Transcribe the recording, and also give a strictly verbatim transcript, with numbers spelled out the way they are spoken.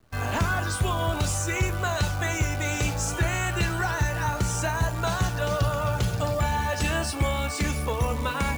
I just wanna see my baby standing right outside my door. Oh, I just want you for my